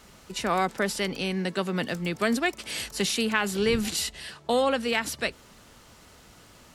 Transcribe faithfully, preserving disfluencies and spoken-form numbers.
H R person in the government of New Brunswick. So she has lived all of the aspects